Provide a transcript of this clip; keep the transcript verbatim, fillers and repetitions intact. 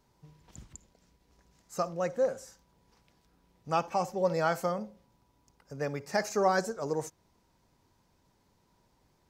Something like this. Not possible on the iPhone. And then we texturize it a little.